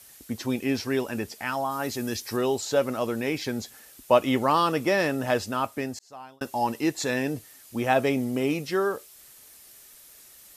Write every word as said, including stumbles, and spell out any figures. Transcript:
between Israel and its allies in this drill, seven other nations. But Iran, again, has not been silent on its end. We have a major